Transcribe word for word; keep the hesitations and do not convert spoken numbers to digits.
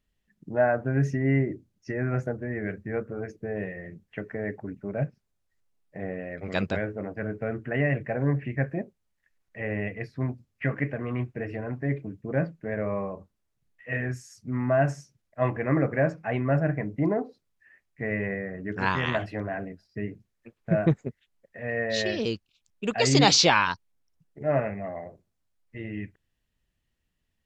Nada, entonces sí, sí es bastante divertido todo este choque de culturas, eh, Me porque encanta. puedes conocer de todo. En Playa del Carmen, fíjate, eh, es un choque también impresionante de culturas, pero es más, aunque no me lo creas, hay más argentinos que yo creo que Ah, nacionales, sí. O sea, eh, che, ¿pero qué hacen ahí, allá? no, no, no. Y